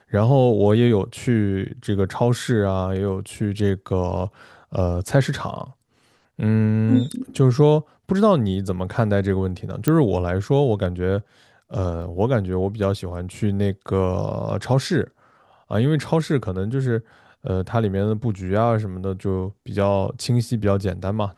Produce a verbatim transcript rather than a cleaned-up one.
然后我也有去这个超市啊，也有去这个呃菜市场。嗯，嗯就是说，不知道你怎么看待这个问题呢？就是我来说，我感觉，呃，我感觉我比较喜欢去那个超市啊，因为超市可能就是，呃，它里面的布局啊什么的就比较清晰、比较简单嘛，